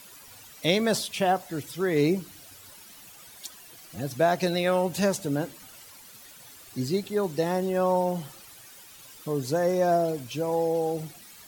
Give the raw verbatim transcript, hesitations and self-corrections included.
Amos chapter three, that's back in the Old Testament. Ezekiel, Daniel, Hosea, Joel,